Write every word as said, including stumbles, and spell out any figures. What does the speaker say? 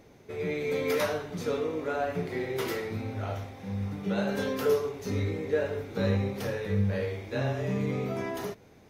เท่าไรก็ยังรักมาตรงที่เดินไม่เคยไปไหน